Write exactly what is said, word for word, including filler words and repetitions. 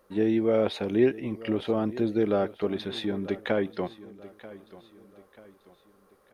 Ella iba a salir incluso antes de la actualización de Kaito.